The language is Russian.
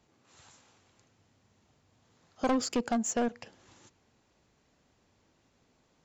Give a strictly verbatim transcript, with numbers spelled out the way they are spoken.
русский концерт